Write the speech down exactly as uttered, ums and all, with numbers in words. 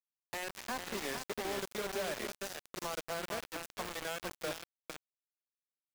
and happiness to all of your days. You might have heard of it. It's commonly known as the